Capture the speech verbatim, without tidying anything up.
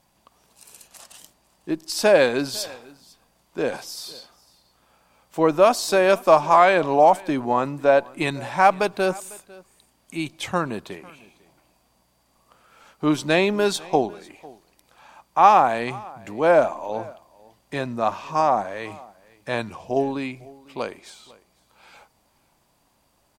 It says this, "For thus saith the high and lofty one that inhabiteth eternity, whose name is holy. I dwell in the high and holy place."